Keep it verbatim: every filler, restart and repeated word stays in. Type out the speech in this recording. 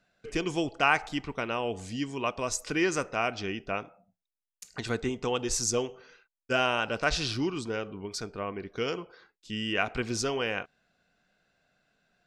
Pretendo voltar aqui para o canal ao vivo lá pelas três da tarde aí, tá? A gente vai ter então a decisão da, da taxa de juros, né, do Banco Central americano, que a previsão é